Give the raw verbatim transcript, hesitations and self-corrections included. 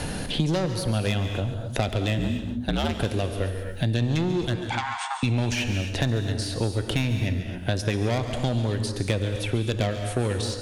He loves Maryanka, thought Helene, and I could love her, and a new and powerful emotion of tenderness overcame him as they walked homewards together through the dark forest.